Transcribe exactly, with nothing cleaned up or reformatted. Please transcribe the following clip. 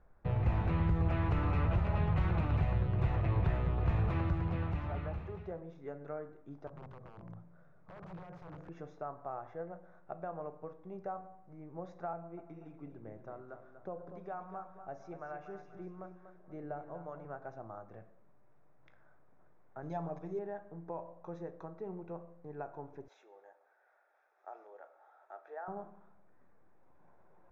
Salve a tutti amici di Android Ita punto com. Oggi grazie all'ufficio stampa Acer abbiamo l'opportunità di mostrarvi il Liquid Metal, top di gamma assieme all'Acer Stream della omonima casa madre. Andiamo a vedere un po' cosa è contenuto nella confezione. Allora, apriamo.